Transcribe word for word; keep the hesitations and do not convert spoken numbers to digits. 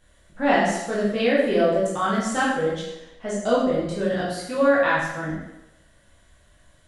Press for the Fairfield It's Honest Suffrage has opened to an obscure aspirant.